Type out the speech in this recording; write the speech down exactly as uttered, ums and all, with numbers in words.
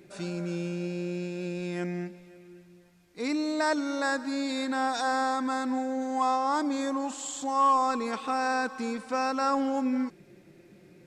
إلا الذين آمنوا وعملوا الصالحات فلهم